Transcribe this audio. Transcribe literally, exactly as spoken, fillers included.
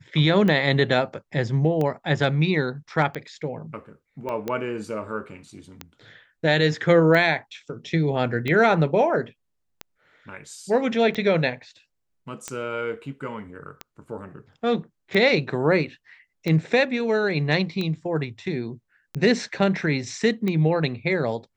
Fiona ended up as more as a mere tropic storm. Okay. Well, what is uh, hurricane season? That is correct for two hundred. You're on the board. Nice. Where would you like to go next? Let's uh, keep going here for four hundred. Okay, great. In February nineteen forty-two, this country's Sydney Morning Herald